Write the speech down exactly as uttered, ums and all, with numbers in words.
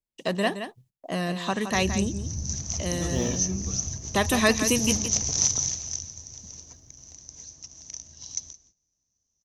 مش قادرة. آه، الحر تعبني. آه، مم. تعبت من حاجات كتير جدا.